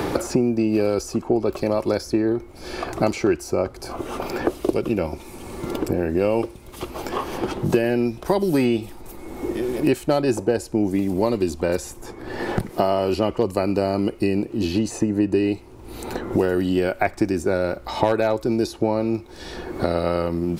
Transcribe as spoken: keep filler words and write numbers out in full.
I've seen the uh, sequel that came out last year. I'm sure it sucked, but you know, there you go. Then probably, if not his best movie, one of his best, uh, Jean-Claude Van Damme in J C V D, where he uh, acted his uh, heart out in this one. Um,